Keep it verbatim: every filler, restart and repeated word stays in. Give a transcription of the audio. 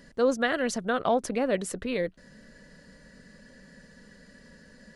Those manners have not altogether disappeared.